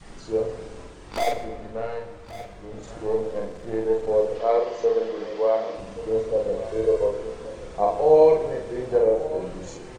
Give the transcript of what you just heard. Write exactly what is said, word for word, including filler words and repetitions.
So, twenty-nine, and three for seven twenty-one, are all in a dangerous condition.